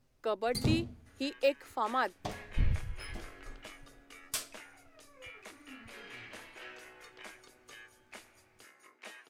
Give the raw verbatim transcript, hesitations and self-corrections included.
कबड्डी ही एक फामाद